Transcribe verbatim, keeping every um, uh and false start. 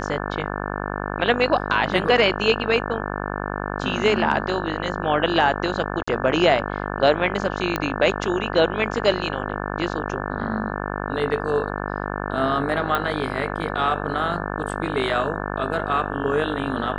से अच्छे। मतलब मेरे को आशंका रहती है कि भाई तुम चीजें लाते हो, बिजनेस मॉडल लाते हो, सब कुछ है, बढ़िया है, गवर्नमेंट ने सब्सिडी दी, भाई चोरी गवर्नमेंट से कर ली इन्होंने, ये सोचो। नहीं देखो, आ, मेरा मानना ये है कि आप ना कुछ भी ले आओ, अगर आप लॉयल नहीं हो ना